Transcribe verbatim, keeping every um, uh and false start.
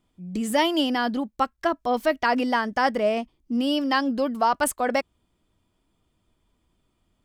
Design ಏನಾದ್ರೂ ಪಕ್ಕಾ perfect ಆಗಿಲ್ಲ ಅಂತಾದ್ರೆ ನೀವ್ ನಂಗ್ ದುಡ್ಡ್ ವಾಪಸ್ ಕೊಡ್ಬೇಕ್.